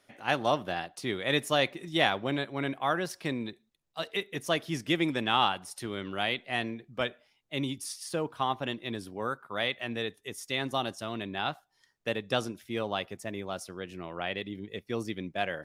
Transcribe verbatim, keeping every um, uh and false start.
I love that too. And it's like, yeah, when when an artist can, uh, it, it's like he's giving the nods to him, right? And but and he's so confident in his work, right? And that it, it stands on its own enough that it doesn't feel like it's any less original, right? It even it feels even better.